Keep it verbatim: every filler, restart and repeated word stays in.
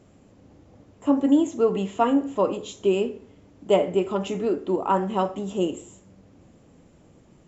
companies will be fined for each day that they contribute to unhealthy haze